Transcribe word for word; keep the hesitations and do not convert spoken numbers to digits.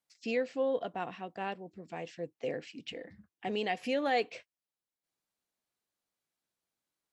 fearful about how God will provide for their future. I mean, I feel like